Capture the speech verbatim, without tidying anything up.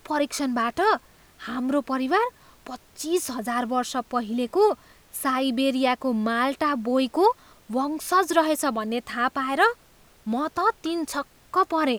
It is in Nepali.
परीक्षणबाट हाम्रो परिवार पच्चिस हजार वर्ष पहिलेको साइबेरियाको माल्टा बोईको वंशज रहेछ भन्ने थाहा पाएर म त तिनछक्क परेँ।